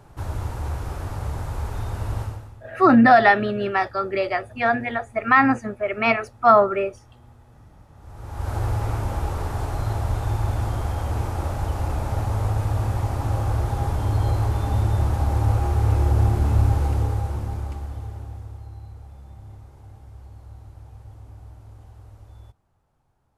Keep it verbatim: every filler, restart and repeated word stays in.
Fundó la mínima congregación de los Hermanos Enfermeros Pobres.